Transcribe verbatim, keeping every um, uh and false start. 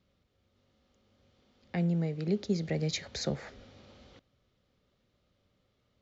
аниме великий из бродячих псов